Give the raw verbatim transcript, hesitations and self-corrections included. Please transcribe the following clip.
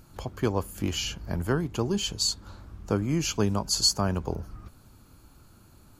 popular fish and very delicious, though usually not sustainable.